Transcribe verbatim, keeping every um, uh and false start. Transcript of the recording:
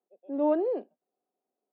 ลุ้น